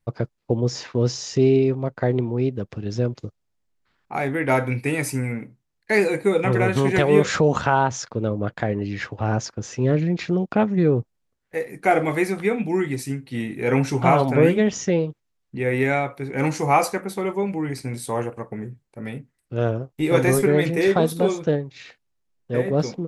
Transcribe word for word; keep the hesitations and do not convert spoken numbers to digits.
Coloca como se fosse uma carne moída, por exemplo. Ah, é verdade, não tem assim. É, é que eu- na Não, verdade, acho que não eu já tem um vi. churrasco, né? Uma carne de churrasco assim, a gente nunca viu. É, cara, uma vez eu vi hambúrguer, assim, que era um Ah, churrasco também. hambúrguer sim. E aí a, pe- era um churrasco e a pessoa levou hambúrguer, assim, de soja pra comer também. É, E eu até hambúrguer a gente experimentei, é faz gostoso. bastante. Eu É, então. gosto